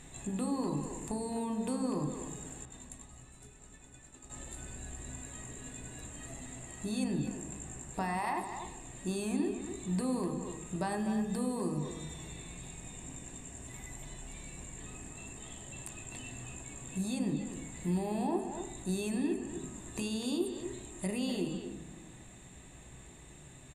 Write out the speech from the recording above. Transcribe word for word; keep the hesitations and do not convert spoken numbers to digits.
To பூண்டு. இன் ப இந்து பந்து. இன் மு இன் தி ரி